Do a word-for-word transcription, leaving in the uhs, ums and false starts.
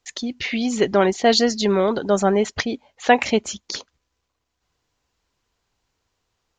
Dostoïevski puise dans les sagesses du monde dans un esprit syncrétique.